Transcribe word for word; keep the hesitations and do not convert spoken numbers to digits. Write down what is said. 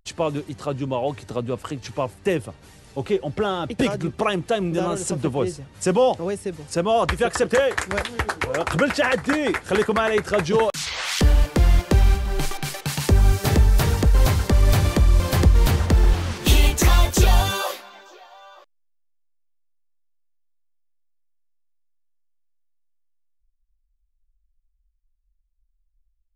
Tu parles de Hit Radio Maroc, Hit Radio Afrique, tu parles T F un. Ok, en plein pic de prime time dans le site de Voice. C'est bon? Oui, c'est bon. C'est bon, tu fais accepter? Ouais. قبل تعدي خليكم على Hit Radio.